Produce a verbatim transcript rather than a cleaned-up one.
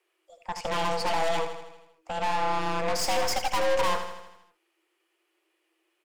y casi no lo uso a la día. Pero no sé, no sé qué tanta